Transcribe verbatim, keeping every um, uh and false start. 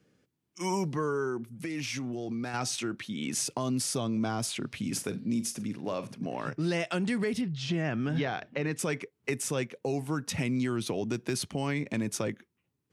uber visual masterpiece, unsung masterpiece that needs to be loved more. Le underrated gem. Yeah, and it's like it's like over ten years old at this point, and it's like